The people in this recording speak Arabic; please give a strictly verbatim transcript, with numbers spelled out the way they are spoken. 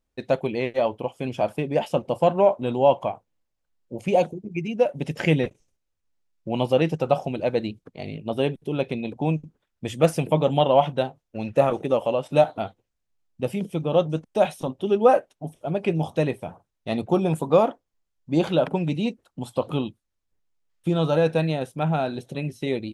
تاكل ايه او تروح فين مش عارف ايه، بيحصل تفرع للواقع، وفي اكوان جديده بتتخلق. ونظريه التضخم الابدي، يعني نظريه بتقول لك ان الكون مش بس انفجر مره واحده وانتهى وكده وخلاص، لا، ده في انفجارات بتحصل طول الوقت وفي اماكن مختلفه، يعني كل انفجار بيخلق كون جديد مستقل. في نظريه تانية اسمها السترينج ثيوري،